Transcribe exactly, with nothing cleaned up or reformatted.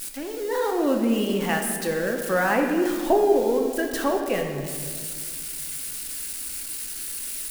Stay low thee, Hester, for I behold the token.